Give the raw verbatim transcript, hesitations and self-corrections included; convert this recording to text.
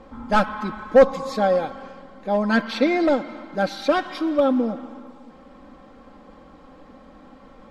dati poticaja kao načela da sačuvamo